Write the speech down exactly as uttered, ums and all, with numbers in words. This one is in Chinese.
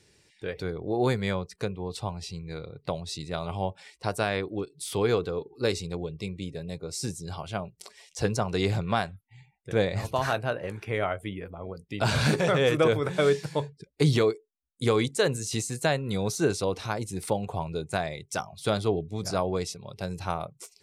对对，我我也没有更多创新的东西这样，然后它在稳所有的类型的稳定币的那个市值好像成长的也很慢。对，对包含它的 M K R V 也蛮稳定的，都不太会动。有有一阵子，其实在牛市的时候，它一直疯狂的在涨，虽然说我不知道为什么，但是它